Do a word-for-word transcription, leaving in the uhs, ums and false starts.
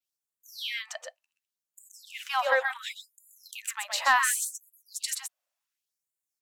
And I feel her in my chest. Just